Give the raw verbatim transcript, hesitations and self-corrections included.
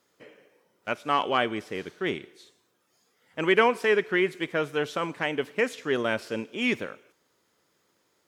That's not why we say the creeds. And we don't say the creeds because there's some kind of history lesson either.